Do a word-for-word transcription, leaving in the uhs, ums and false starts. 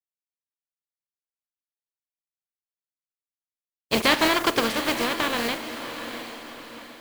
انت عارفه ان انا كنت بشوف فيديوهات على النت